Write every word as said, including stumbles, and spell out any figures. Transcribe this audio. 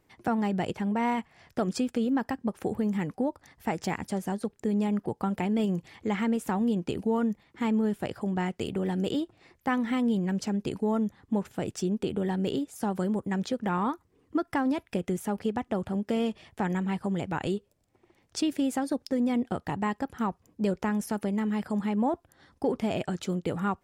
Vào ngày bảy tháng ba, tổng chi phí mà các bậc phụ huynh Hàn Quốc phải trả cho giáo dục tư nhân của con cái mình là hai mươi sáu nghìn tỷ won, hai mươi phẩy không ba tỷ đô la Mỹ, tăng hai nghìn năm trăm tỷ won, một phẩy chín tỷ đô la Mỹ so với một năm trước đó, mức cao nhất kể từ sau khi bắt đầu thống kê vào năm hai không không bảy. Chi phí giáo dục tư nhân ở cả ba cấp học đều tăng so với năm hai không hai mốt. Cụ thể ở trường tiểu học,